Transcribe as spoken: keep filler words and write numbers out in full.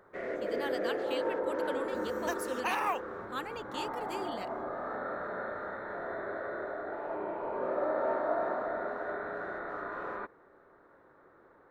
இதனால தான் ஹெல்மெட் போட்டுக்கணும்னு எப்பவும் சொல்லுறேன். ஆனா நீ கேக்குறதே இல்ல.